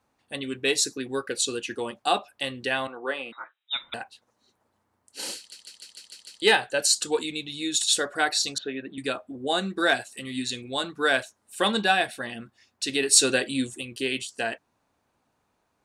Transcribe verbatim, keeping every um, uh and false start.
And you would basically work it so that you're going up and down range. That. Yeah, that's what you need to use to start practicing so that you got one breath and you're using one breath from the diaphragm to get it so that you've engaged that